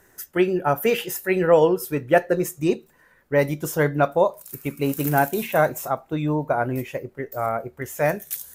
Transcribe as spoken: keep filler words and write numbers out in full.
spring uh, fish spring rolls with Vietnamese dip. Ready to serve na po. I-plating natin siya. It's up to you kaano yung siya i-present.